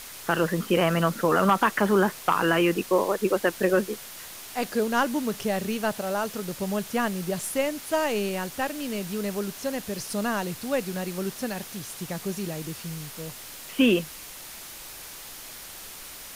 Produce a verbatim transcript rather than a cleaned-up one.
farlo sentire meno solo, è una pacca sulla spalla, io dico, dico sempre così. Ecco, è un album che arriva tra l'altro dopo molti anni di assenza e al termine di un'evoluzione personale tua e di una rivoluzione artistica, così l'hai definito. Sì.